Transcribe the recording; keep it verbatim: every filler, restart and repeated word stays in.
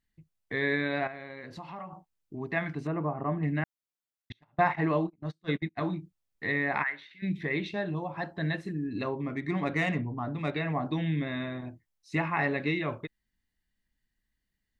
آه، صحراء، وتعمل تزلج على الرمل هناك. شعبها حلو قوي، ناس طيبين قوي. آه، عايشين في عيشه اللي هو حتى الناس اللي لو ما بيجي لهم اجانب، هم عندهم اجانب وعندهم آه، سياحه علاجيه وكده.